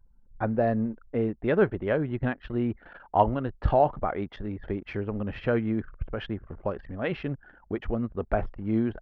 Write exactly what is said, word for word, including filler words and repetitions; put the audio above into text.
And then in the other video, you can actually, I'm going to talk about each of these features. I'm going to show you, especially for flight simulation, which ones are the best to use